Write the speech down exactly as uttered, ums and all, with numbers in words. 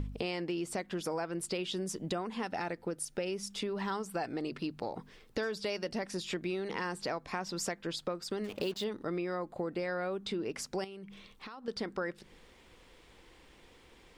And the sector's eleven stations don't have adequate space to house that many people. Thursday, the Texas Tribune asked El Paso sector spokesman Agent Ramiro Cordero to explain how the temporary